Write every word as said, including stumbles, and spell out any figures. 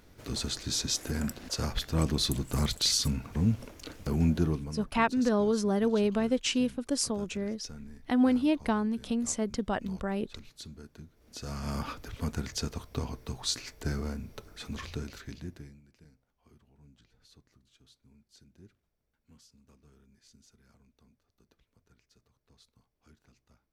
So Captain Bill was led away by the chief of the soldiers, and when he had gone, the king said to Button Bright,